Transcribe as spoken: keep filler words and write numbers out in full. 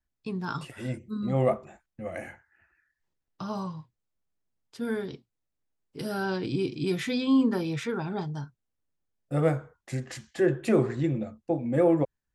硬的。甜硬没有嗯，软的这玩意儿。哦，就是呃，也也是硬硬的，也是软软的。呃，不，只只这就是硬的，不没有软。